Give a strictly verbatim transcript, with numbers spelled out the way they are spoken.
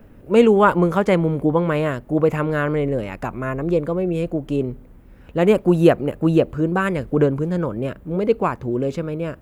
ไม่รู้ว่ามึงเข้าใจมุมกูบ้างไหมอ่ะกูไปทำงานมาเหนื่อยอ่ะกลับมาน้ำเย็นก็ไม่มีให้กูกินแล้วเนี่ยกูเหยียบเนี่ยกูเหยียบพื้นบ้านเนี่ยกูเดินพื้นถนนเนี่ยมึงไม่ได้กวาดถูเลยใช่ไหมเนี่ย